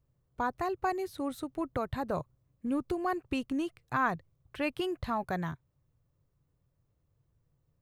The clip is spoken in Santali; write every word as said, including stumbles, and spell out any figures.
ᱯᱟᱛᱟᱞᱯᱟᱱᱤ ᱥᱩᱨᱥᱩᱯᱩᱨ ᱴᱚᱴᱷᱟ ᱫᱚ ᱧᱩᱛᱩᱢᱟᱱ ᱯᱤᱠᱱᱤᱠ ᱟᱨ ᱴᱨᱮᱠᱤᱝ ᱴᱷᱟᱣ ᱠᱟᱱᱟ ᱾